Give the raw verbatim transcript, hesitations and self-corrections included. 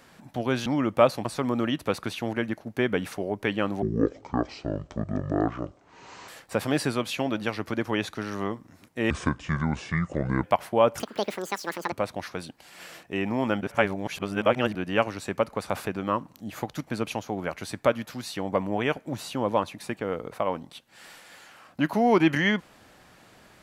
Pour résumer, nous, le pass, on a un seul monolithe, parce que si on voulait le découper, bah, il faut repayer un nouveau worker, c'est un peu dommage. Ça permet ces options de dire je peux déployer ce que je veux. Et cette idée aussi qu'on est parfois très coupé avec le fournisseur suivant le fournisseur de pass qu'on choisit. Et nous, on aime des bagues de dire je sais pas de quoi sera fait demain, il faut que toutes mes options soient ouvertes. Je sais pas du tout si on va mourir ou si on va avoir un succès pharaonique. Du coup, au début,